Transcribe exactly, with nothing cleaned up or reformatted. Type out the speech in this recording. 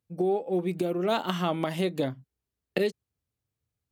go obigarura aha mahega.